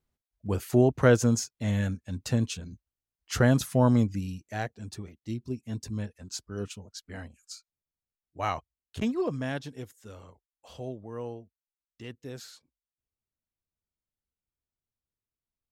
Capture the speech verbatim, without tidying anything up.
with full presence and intention, transforming the act into a deeply intimate and spiritual experience. Wow. Can you imagine if the whole world did this?